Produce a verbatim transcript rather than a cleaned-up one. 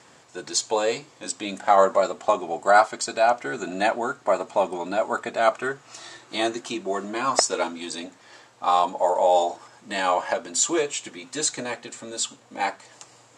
The display is being powered by the pluggable graphics adapter, the network by the pluggable network adapter, and the keyboard and mouse that I'm using um, are all now have been switched to be disconnected from this Mac